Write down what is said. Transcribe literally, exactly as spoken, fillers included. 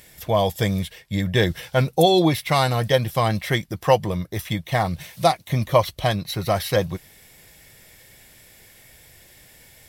worthwhile things you do. And always try and identify and treat the problem if you can. That can cost pence, as I said.